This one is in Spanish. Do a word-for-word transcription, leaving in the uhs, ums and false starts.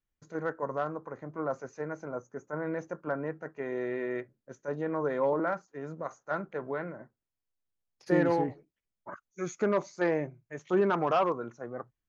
Estoy recordando, por ejemplo, las escenas en las que están en este planeta que está lleno de olas, es bastante buena. Sí, Pero sí. es que no sé, estoy enamorado del cyberpunk.